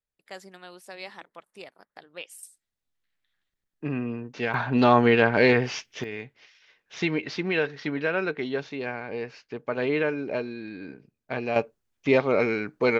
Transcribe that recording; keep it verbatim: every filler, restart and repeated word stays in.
Casi no me gusta viajar por tierra, tal vez. Mm, ya, no, mira, este, sí, mi- sí, mira, similar a lo que yo hacía, este, para ir al, al, a la tierra, al, bueno,